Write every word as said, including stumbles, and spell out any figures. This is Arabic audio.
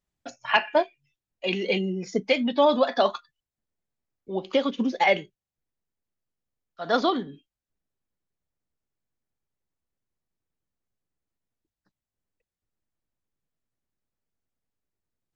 بس حتى ال- الستات بتقعد وقت اكتر وبتاخد فلوس اقل، فده ظلم.